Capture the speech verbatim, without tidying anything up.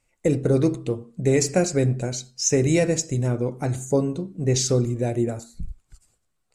El producto de estas ventas sería destinado al Fondo de Solidaridad.